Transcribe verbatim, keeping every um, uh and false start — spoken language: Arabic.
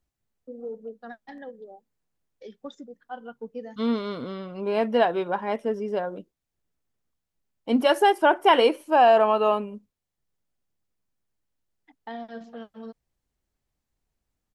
و- وكمان لو الكرسي بيتحرك وكده. امم بجد لا، بيبقى حاجات لذيذة قوي. انتي اصلا اتفرجتي على ايه في رمضان؟ آه، في رمضان